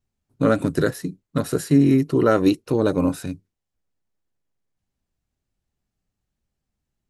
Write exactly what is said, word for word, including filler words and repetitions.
No la encontré así. No sé si tú la has visto o la conoces.